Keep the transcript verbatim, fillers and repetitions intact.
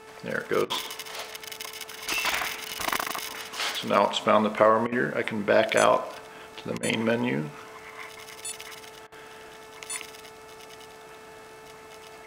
There it goes. So now it's found the power meter. I can back out to the main menu.